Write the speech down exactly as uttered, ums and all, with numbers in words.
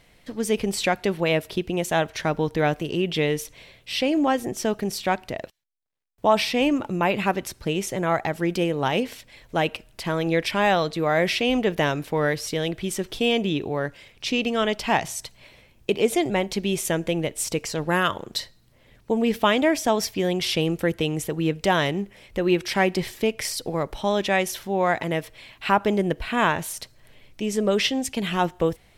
It was a constructive way of keeping us out of trouble throughout the ages. Shame wasn't so constructive. While shame might have its place in our everyday life, like telling your child you are ashamed of them for stealing a piece of candy or cheating on a test, it isn't meant to be something that sticks around. When we find ourselves feeling shame for things that we have done, that we have tried to fix or apologize for, and have happened in the past, these emotions can have both